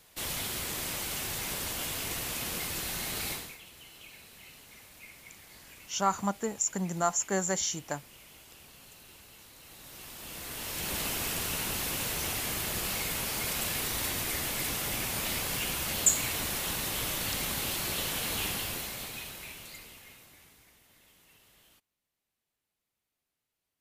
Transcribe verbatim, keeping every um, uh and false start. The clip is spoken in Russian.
Шахматы. Скандинавская защита.